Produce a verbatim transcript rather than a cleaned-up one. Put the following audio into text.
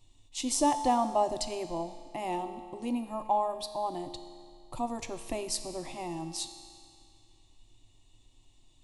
She sat down by the table and, leaning her arms on it, covered her face with her hands.